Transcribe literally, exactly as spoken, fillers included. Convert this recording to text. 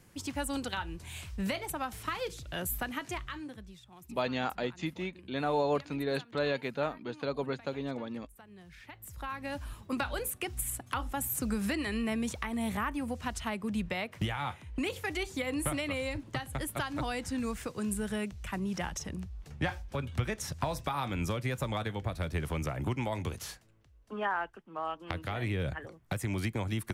die Person dran. Wenn es aber falsch ist, dann hat der andere die Chance. Baina aitzitik lehenago agortzen dira espraiak eta bestelako prestakinak baino. Das ist eine Schätzfrage und bei uns gibt's auch was zu gewinnen, nämlich eine Radio Wuppertal Goodie Bag. Ja. Nicht für dich, Jens, nee, nee, das ist dann heute nur für unsere Kandidatin. Ja, und Britt aus Barmen sollte jetzt am Radio Wuppertal Telefon sein. Guten Morgen, Britt. Ja, guten Morgen. Hat gerade hier, Hallo. als die Musik noch lief,